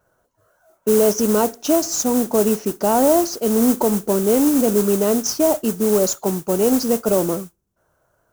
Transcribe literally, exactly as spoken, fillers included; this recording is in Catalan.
Les imatges són codificades en un component de luminància i dues components de croma.